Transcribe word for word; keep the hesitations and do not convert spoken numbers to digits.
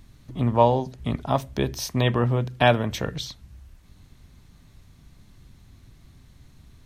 involved in Offbeat's neighborhood adventures.